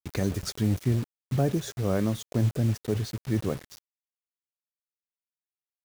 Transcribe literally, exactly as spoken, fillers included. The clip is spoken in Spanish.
de Springfield, varios ciudadanos cuentan historias espirituales.